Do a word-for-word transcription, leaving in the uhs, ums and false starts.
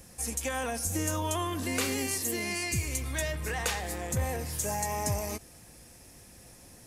See, girl, I still won't listen. Red flag, red flag.